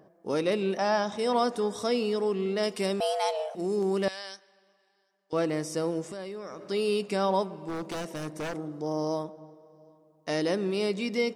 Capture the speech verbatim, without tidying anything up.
وللآخرة خير لك من الأولى ولسوف يعطيك ربك فترضى ألم يجدك